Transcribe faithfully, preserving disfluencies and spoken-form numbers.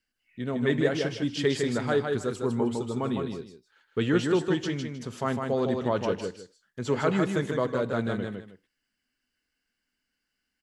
you know, maybe, maybe I should be chasing the hype because that's where most of the money is. But you're still preaching to find quality projects. And so how do you think about that dynamic?